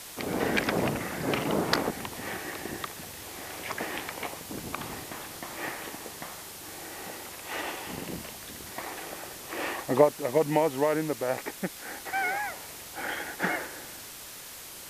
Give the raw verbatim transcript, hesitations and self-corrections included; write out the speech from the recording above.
I got I got Moz right in the back.